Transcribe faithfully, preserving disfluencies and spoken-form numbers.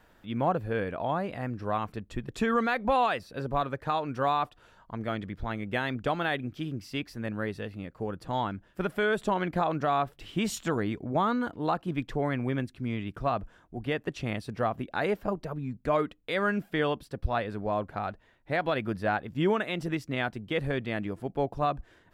You might have heard I am drafted to the Toowoomba Magpies as a part of the Carlton draft. I'm going to be playing a game, dominating kicking six and then reassessing at quarter time. For the first time in Carlton draft history, one lucky Victorian women's community club will get the chance to draft the A F L W GOAT, Erin Phillips, to play as a wild card. How bloody good's that? If you want to enter this now to get her down to your football club,